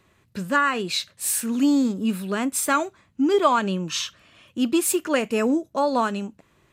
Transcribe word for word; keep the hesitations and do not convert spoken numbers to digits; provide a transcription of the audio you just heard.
Pedais, selim e volante são merónimos. E bicicleta é o holónimo.